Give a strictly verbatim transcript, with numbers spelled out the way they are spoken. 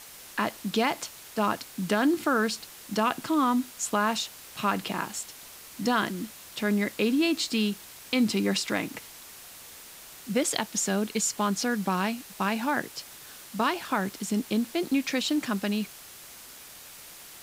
at get.donefirst.com slash podcast. Done. Turn your A D H D into your strength. This episode is sponsored by ByHeart. ByHeart is an infant nutrition company